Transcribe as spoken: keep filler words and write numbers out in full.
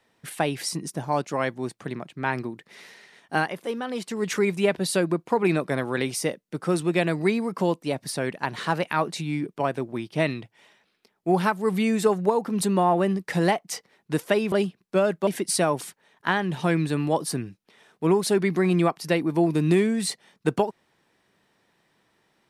faith since the hard drive was pretty much mangled. Uh, if they manage to retrieve the episode, we're probably not going to release it because we're going to re-record the episode and have it out to you by the weekend. We'll have reviews of Welcome to Marwen, Colette, The Favourite, Bird Life itself, and Holmes and Watson. We'll also be bringing you up to date with all the news, the box